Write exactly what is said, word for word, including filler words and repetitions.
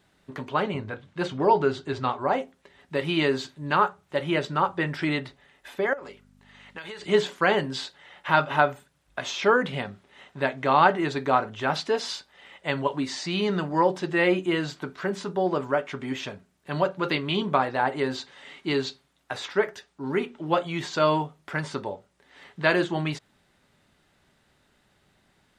complaining that this world is, is not right, that he is not that he has not been treated fairly. Now his his friends have have assured him that God is a God of justice, and what we see in the world today is the principle of retribution. And what, what they mean by that is, is a strict reap what you sow principle. That is, when we